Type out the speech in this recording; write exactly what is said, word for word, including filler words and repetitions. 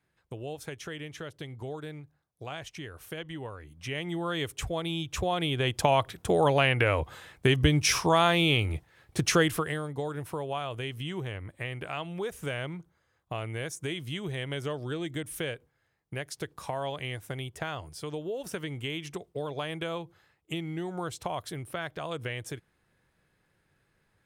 The Wolves had trade interest in Gordon last year, February, January of twenty twenty. They talked to Orlando. They've been trying to trade for Aaron Gordon for a while. They view him, and I'm with them on this, they view him as a really good fit next to Karl Anthony Towns. So the Wolves have engaged Orlando in numerous talks. In fact, I'll advance it.